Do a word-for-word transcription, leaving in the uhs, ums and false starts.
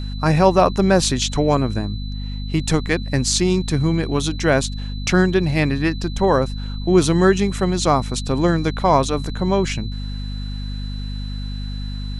I held out the message to one of them. He took it, and seeing to whom it was addressed, turned and handed it to Torith, who was emerging from his office to learn the cause of the commotion.